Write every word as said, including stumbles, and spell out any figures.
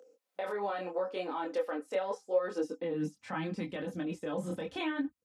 everyone working on different sales floors is, is trying to get as many sales as they can.